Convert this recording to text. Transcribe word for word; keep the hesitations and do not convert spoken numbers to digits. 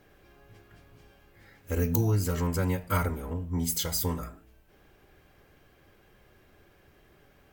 Reguły zarządzania armią mistrza Suna.